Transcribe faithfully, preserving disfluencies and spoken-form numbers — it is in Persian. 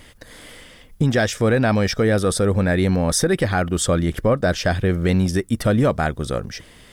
این جشنواره نمایشگاهی از آثار هنری معاصره که هر دو سال یک بار در شهر ونیز ایتالیا برگزار میشه.